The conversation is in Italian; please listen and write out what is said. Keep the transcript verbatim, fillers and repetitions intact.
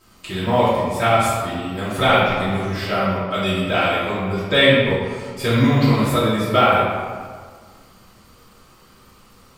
che le morti, i disastri, i naufragi che non riusciamo ad evitare. Con del tempo si annunciano state di sbarco.